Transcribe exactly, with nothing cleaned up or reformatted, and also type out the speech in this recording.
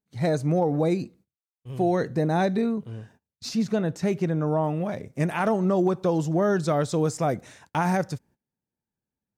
has more weight mm. for it than I do, mm. she's going to take it in the wrong way. And I don't know what those words are. So it's like, I have to